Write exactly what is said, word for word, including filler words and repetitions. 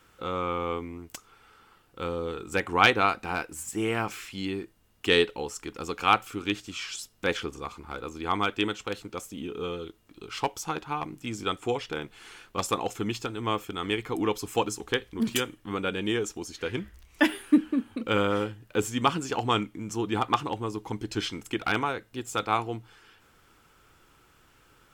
ähm, äh, Zack Ryder da sehr viel Geld ausgibt. Also gerade für richtig Special-Sachen halt. Also die haben halt dementsprechend, dass die äh, Shops halt haben, die sie dann vorstellen, was dann auch für mich dann immer für einen Amerika-Urlaub sofort ist, okay, notieren, wenn man da in der Nähe ist, muss ich da hin. äh, also die machen sich auch mal so, die machen auch mal so Competition. Es geht einmal, geht es da darum,